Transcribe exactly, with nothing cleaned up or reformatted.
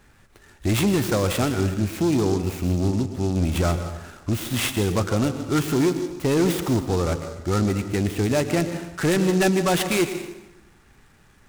Rejimle savaşan Özgür Suriye ordusunun vurulup vurulmayacağı, Rus Dışişleri Bakanı ÖSO'yu terörist grup olarak görmediklerini söylerken Kremlin'den bir başka yet